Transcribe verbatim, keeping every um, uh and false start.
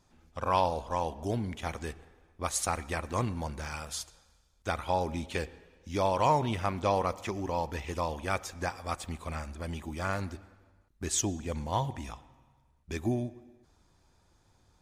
راه را گم کرده و سرگردان مانده است، در حالی که یارانی هم دارد که او را به هدایت دعوت می کنند و می گویند به سوی ما بیا. بگو